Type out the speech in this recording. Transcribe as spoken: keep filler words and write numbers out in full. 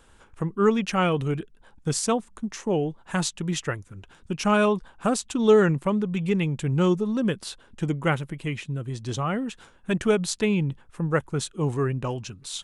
From early childhood, the self-control has to be strengthened. The child has to learn from the beginning to know the limits to the gratification of his desires and to abstain from reckless overindulgence.